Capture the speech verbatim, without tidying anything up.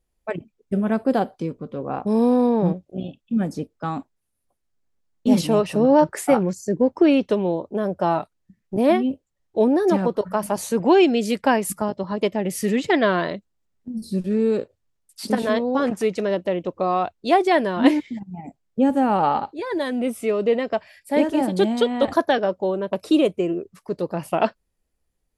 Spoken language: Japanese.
ぱりとても楽だっていうことが、うん。本当に今実感、いや、小、いいね、この小学生文化。もすごくいいと思う。なんか、ね。ね、女のじゃあ、子とかさ、すごい短いスカート履いてたりするじゃない。するでし下ないパょンツ一枚だったりとか、嫌じゃない？ ねえ、やだ、嫌なんですよ。で、なんか最やだよ近さ、ちょ、ちょっとね。肩がこう、なんか切れてる服とかさ、